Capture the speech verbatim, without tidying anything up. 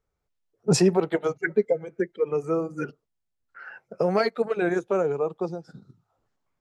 Sí, porque, pues, prácticamente con los dedos del. Omar, ¿cómo le harías para agarrar cosas?